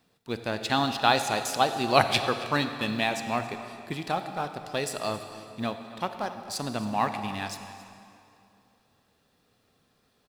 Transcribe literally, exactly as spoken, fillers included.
with uh, challenged eyesight, slightly larger print than mass market. Could you talk about the place of, you know, talk about some of the marketing aspects?